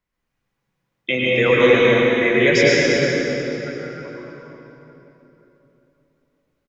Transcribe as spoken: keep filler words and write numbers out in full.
En teoría, debería ser